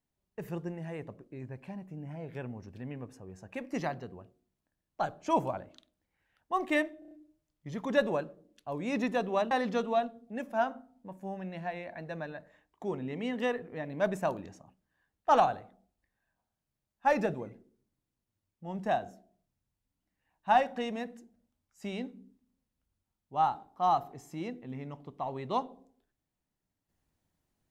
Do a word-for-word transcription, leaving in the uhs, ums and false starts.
افرض النهاية. طب إذا كانت النهاية غير موجودة اليمين ما بساوي يسار، كيف بتيجي على الجدول؟ طيب شوفوا علي، ممكن يجيكوا جدول أو يجي جدول، للجدول نفهم مفهوم النهاية عندما تكون اليمين غير يعني ما بيساوي اليسار. طلعوا علي، هاي جدول ممتاز، هاي قيمة س وقاف السين اللي هي نقطة تعويضه،